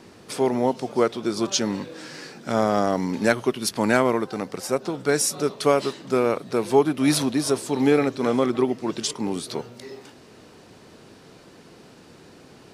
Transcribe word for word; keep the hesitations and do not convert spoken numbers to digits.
формула, по която да излучим а, някой, който да изпълнява ролята на председател, без да, това да, да, да води до изводи за формирането на едно или друго политическо мнозинство.